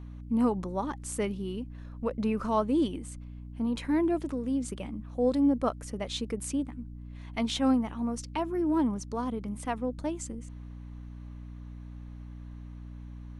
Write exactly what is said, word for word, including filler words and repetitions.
"No blots," said he. "What do you call these?" And he turned over the leaves again, holding the book so that she could see them, and showing that almost every one was blotted in several places.